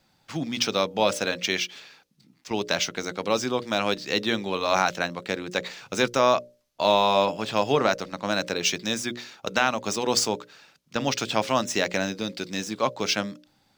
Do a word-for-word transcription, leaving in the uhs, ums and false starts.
hú, micsoda balszerencsés flótások ezek a brazilok, mert hogy egy öngóllal hátrányba kerültek. Azért, a, a, hogyha a horvátoknak a menetelését nézzük, a dánok, az oroszok, de most, hogyha a franciák elleni döntőt nézzük, akkor sem